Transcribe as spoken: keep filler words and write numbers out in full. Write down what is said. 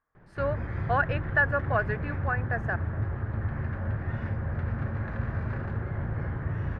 So हो एक ताजो पॉझिटिव्ह पॉयंट आसा.